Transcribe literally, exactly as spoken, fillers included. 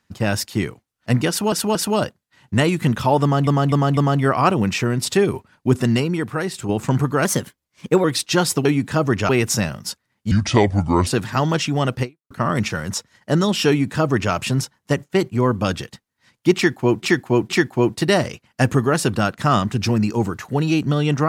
podcast queue. And guess what? What's what? Now you can call them on, them on, them on, them on your auto insurance too with the Name Your Price tool from Progressive. It works just the way you coverage, the way it sounds. You tell Progressive how much you want to pay for car insurance, and they'll show you coverage options that fit your budget. Get your quote, your quote, your quote today at Progressive dot com to join the over twenty-eight million drivers